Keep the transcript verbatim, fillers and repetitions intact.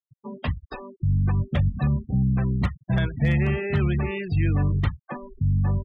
And here is you,